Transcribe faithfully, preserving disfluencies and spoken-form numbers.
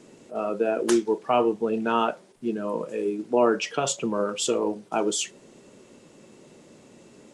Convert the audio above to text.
uh, that we were probably not, you know, a large customer. So I was